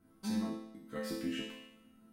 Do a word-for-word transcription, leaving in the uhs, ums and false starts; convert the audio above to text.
Kak se piše?